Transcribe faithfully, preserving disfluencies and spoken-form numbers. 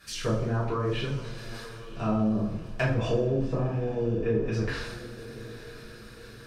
struck an aberration. Um, and the whole film is a